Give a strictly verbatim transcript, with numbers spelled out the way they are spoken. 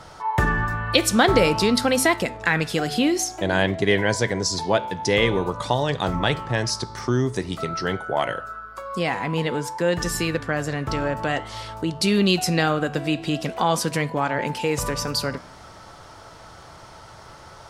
It's Monday, June twenty-second. I'm Akilah Hughes. And I'm Gideon Resnick, and this is What a Day, where we're calling on Mike Pence to prove that he can drink water. Yeah, I mean, it was good to see the president do it, but we do need to know that the V P can also drink water in case there's some sort of